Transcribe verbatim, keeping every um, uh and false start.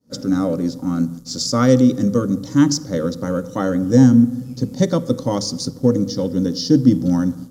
externalities on society and burden taxpayers by requiring them to pick up the costs of supporting children that should be born